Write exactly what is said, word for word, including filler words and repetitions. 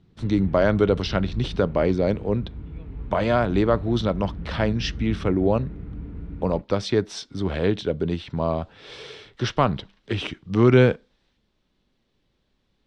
Gegen Bayern wird er wahrscheinlich nicht dabei sein. Und Bayer Leverkusen hat noch kein Spiel verloren. Und ob das jetzt so hält, da bin ich mal gespannt. Ich würde